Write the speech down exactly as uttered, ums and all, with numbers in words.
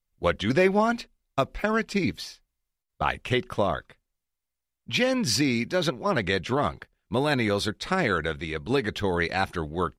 What do they want? Aperitifs. By Kate Clark. Gen Z doesn't want to get drunk. Millennials are tired of the obligatory after-work